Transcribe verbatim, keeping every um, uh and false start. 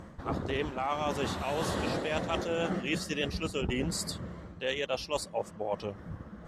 Nachdem Lara sich ausgesperrt hatte, rief sie den Schlüsseldienst, der ihr das Schloss aufbohrte.